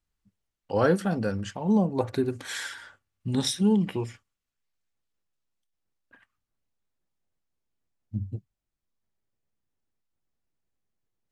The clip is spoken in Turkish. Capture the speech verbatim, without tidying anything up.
O evrendenmiş. Allah Allah dedim. Nasıl olur?